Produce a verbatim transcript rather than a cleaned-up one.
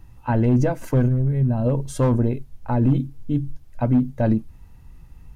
A Leia fue revelado sobre Ali ibn Abi Talib.